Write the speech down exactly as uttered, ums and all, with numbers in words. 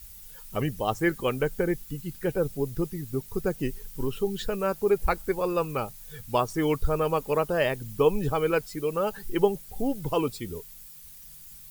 আমি বাসের কন্ডাক্টরের টিকিট কাটার পদ্ধতির দক্ষতাকে প্রশংসা না করে থাকতে পারলাম না। বাসে ওঠানামা করাটা একদম ঝামেলার ছিল না এবং খুব ভালো ছিল।